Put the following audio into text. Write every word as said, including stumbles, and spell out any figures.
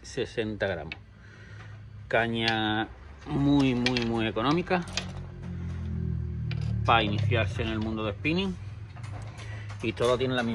sesenta gramos. Caña muy, muy, muy económica para iniciarse en el mundo de spinning. Y todo tiene la misma